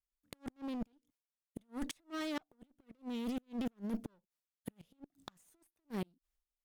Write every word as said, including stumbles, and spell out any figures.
ടൂർണമെന്റിൽ രൂക്ഷമായ ഒരു പടി നേരിടേണ്ടി വന്നപ്പോൾ റഹീം അസ്വസ്ഥനായി.